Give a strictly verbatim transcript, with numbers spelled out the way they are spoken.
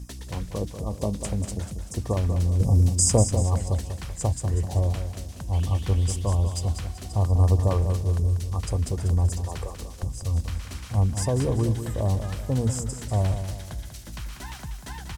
I don't tend to, to grow them, and certainly after Saturday repair, um, I've been inspired to, to have another go at it, really. I tend to do most of my gardening. So, um, so yeah, we've uh, finished uh,